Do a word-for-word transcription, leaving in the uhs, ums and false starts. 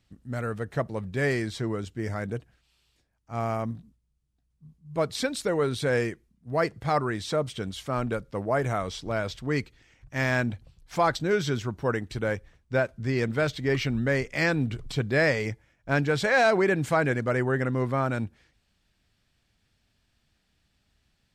matter of a couple of days who was behind it. Um, but since there was a white powdery substance found at the White House last week, and Fox News is reporting today that the investigation may end today and just say, yeah, we didn't find anybody, we're going to move on. And